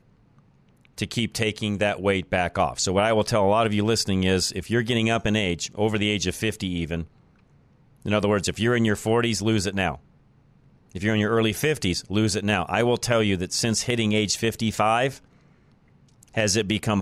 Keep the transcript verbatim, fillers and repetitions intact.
to keep taking that weight back off. So what I will tell a lot of you listening is if you're getting up in age, over the age of fifty even, in other words, if you're in your forties, lose it now. If you're in your early fifties, lose it now. I will tell you that since hitting age fifty-five, has it become